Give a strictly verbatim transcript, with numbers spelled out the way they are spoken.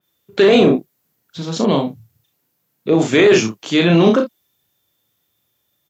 tenho sensação não. Eu vejo que ele nunca